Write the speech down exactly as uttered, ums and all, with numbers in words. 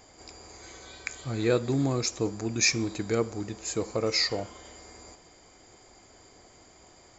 а я думаю что в будущем у тебя будет все хорошо